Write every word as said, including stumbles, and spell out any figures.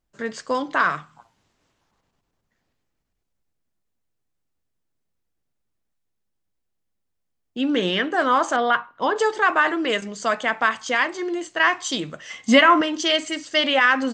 para descontar. Emenda, nossa, lá onde eu trabalho mesmo, só que a parte administrativa. Geralmente esses feriados